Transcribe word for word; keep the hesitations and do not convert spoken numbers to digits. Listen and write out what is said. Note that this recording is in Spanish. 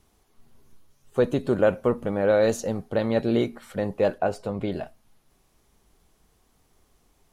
Fue titular por primera vez en Premier League frente al Aston Villa.